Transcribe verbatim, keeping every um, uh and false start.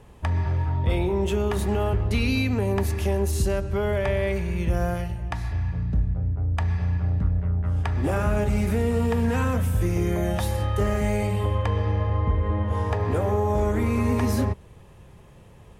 Angels nor demons can separate us. Not even our fears today. No worries.